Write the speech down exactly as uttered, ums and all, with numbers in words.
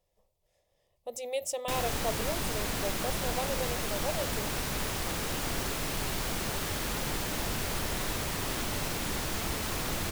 Want die Midsamara gaat rond in de podcast, maar wanneer ben ik er dan wel naartoe?